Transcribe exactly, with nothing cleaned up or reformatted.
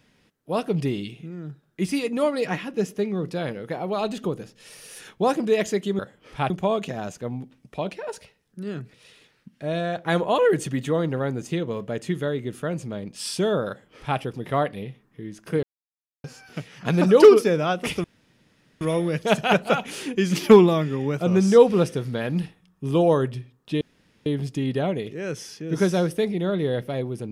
Welcome, D. Yeah. You see, normally I had this thing wrote down. Okay, well, I'll just go with this. Welcome to the X-Tech Gamer podcast. I'm podcast. Yeah. Uh, I'm honoured to be joined around the table by two very good friends of mine, Sir Patrick McCartney, who's clear, and the noble. Don't say that. That's the wrong way. He's no longer with and us. And the noblest of men, Lord James D. Downey. Yes, yes. Because I was thinking earlier, if I was a